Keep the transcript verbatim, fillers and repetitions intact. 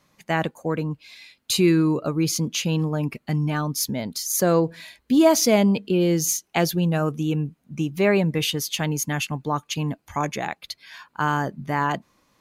that according to a recent Chainlink announcement. So B S N is, as we know, the the very ambitious Chinese national blockchain project uh, that